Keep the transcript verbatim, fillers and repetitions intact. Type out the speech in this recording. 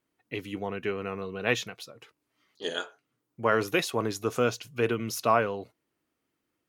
if you want to do an elimination episode. Yeah. Whereas this one is the first Vidum style